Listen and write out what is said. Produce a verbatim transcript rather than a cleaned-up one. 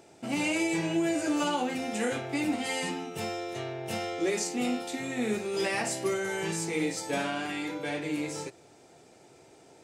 Him with a loving drooping hand, listening to the last verse, he's dying, but he said